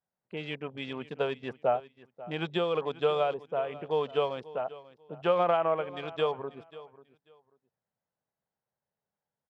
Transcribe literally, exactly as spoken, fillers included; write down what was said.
KG to PG ఉచిత విద్య ఇస్తా, నిరుద్యోగులకు ఉద్యోగాలు ఇస్తా, ఇంటికో ఉద్యోగం ఇస్తా, ఉద్యోగం రాని వాళ్ళకి నిరుద్యోగ భృతి